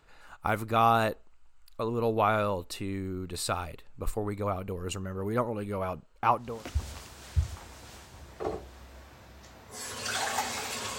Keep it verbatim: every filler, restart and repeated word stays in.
I've got a little while to decide before we go outdoors. Remember, we don't really go out outdoors.